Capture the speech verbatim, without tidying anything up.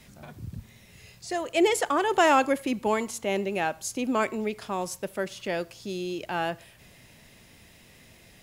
So in his autobiography, Born Standing Up, Steve Martin recalls the first joke he uh,